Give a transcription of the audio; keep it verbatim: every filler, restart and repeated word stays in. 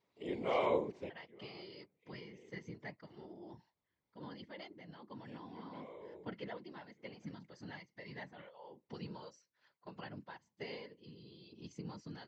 You know para que pues se sienta como, como diferente, ¿no? Como no, porque la última vez que le hicimos pues una despedida solo pudimos comprar un pastel y hicimos una